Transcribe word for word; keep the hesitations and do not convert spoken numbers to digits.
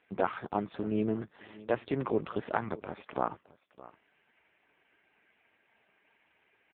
Dach anzunehmen, das dem Grundriss angepasst war.